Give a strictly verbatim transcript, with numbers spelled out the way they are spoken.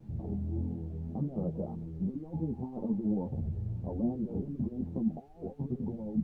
America, the melting pot of the world, a land of immigrants from all over the globe.